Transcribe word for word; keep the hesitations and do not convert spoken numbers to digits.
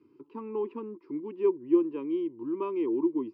박향로 현 중부지역위원장이 물망에 오르고 있습니다.